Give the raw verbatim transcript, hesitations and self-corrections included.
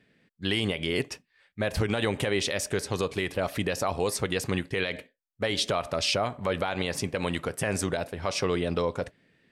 lényegét, mert hogy nagyon kevés eszköz hozott létre a Fidesz ahhoz, hogy ezt mondjuk tényleg be is tartassa, vagy bármilyen szinten mondjuk a cenzúrát, vagy hasonló ilyen dolgokat